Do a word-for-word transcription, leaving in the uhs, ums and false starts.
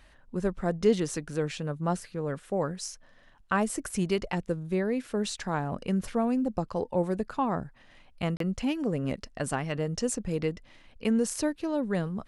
With a prodigious exertion of muscular force, I succeeded at the very first trial in throwing the buckle over the car and entangling it, as I had anticipated, in the circular rim